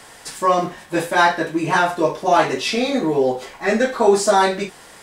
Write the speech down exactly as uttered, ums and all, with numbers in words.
from the fact that we have to apply the chain rule and the cosine.